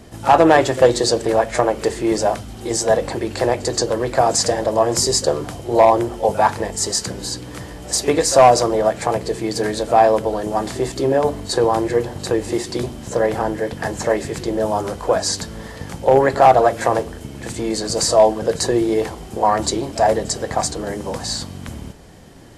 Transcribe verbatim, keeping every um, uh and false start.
Other major features of the electronic diffuser is that it can be connected to the Ricard standalone system, L O N or BACnet systems. The spigot size on the electronic diffuser is available in one hundred fifty millimeter, two hundred, two fifty, three hundred and three hundred fifty millimeter on request. All Ricard electronic diffusers are sold with a two-year warranty dated to the customer invoice.